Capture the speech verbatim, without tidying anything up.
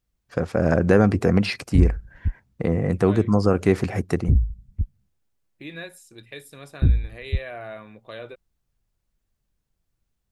ف- فده ما بيتعملش كتير. إيه، انت وجهة ايوه. نظرك ايه في الحتة دي؟ في ناس بتحس مثلا ان هي مقيده